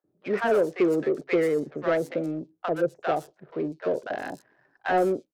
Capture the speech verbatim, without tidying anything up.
you had obviously all the experience of writing other stuff before you got there. Um,